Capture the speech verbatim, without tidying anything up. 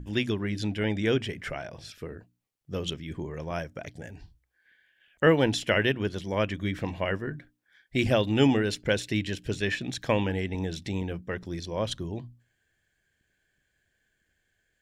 legal reason during the O J trials, for those of you who were alive back then. Irwin started with his law degree from Harvard. He held numerous prestigious positions, culminating as dean of Berkeley's law school.